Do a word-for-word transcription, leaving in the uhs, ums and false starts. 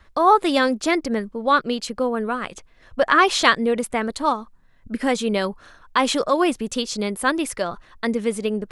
All the young gentlemen will want me to go and ride, but I shan't notice them at all, because, you know, I shall always be teaching in Sunday school and visiting the